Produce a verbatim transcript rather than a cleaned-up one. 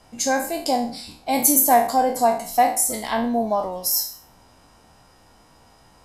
Trophic and antipsychotic-like effects in animal models.